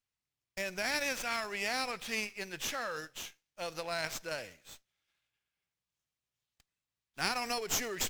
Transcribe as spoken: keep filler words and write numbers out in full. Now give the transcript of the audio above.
And that is our reality in the church of the last days. Now, I don't know what you're experiencing.